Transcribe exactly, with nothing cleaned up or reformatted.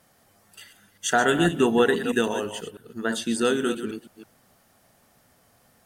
شرایط دوباره ایده‌آل شد و چیزایی رو که